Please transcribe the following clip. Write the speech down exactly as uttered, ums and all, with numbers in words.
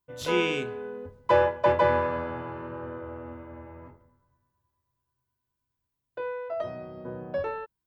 G.